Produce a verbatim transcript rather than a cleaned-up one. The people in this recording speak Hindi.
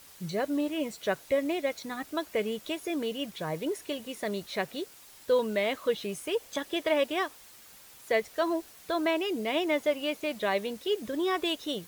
जब मेरे इंस्ट्रक्टर ने रचनात्मक तरीके से मेरी ड्राइविंग स्किल की समीक्षा की तो मैं खुशी से चकित रह गया। सच कहूँ तो मैंने नए नज़रिए से ड्राइविंग की दुनिया देखी।